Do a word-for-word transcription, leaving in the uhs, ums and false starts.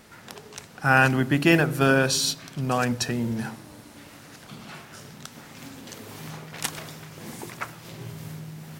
And we begin at verse nineteen.